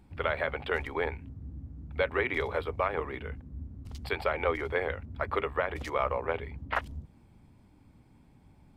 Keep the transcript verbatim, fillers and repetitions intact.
that I haven't turned you in. That radio has a bioreader. Since I know you're there, I could have ratted you out already.